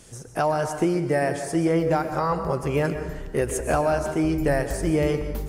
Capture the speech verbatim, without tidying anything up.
L S T C A dot com. Once again, it's L S T C A